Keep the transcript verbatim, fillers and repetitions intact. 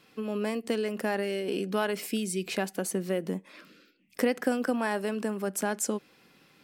momentele în care îi doare fizic și asta se vede. Cred că încă mai avem de învățat să